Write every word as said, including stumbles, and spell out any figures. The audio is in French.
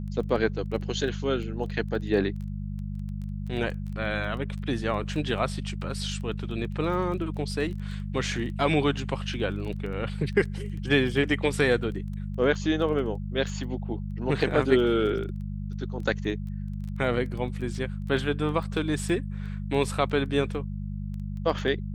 Ça paraît top. La prochaine fois, je ne manquerai pas d'y aller. Ouais, euh, avec plaisir. Tu me diras si tu passes, je pourrais te donner plein de conseils. Moi, je suis amoureux du Portugal, donc euh, j'ai, j'ai des conseils à donner. Oh, merci énormément. Merci beaucoup. Je ne manquerai pas avec... de... de te contacter. Avec grand plaisir. Bah, je vais devoir te laisser, mais on se rappelle bientôt. Parfait.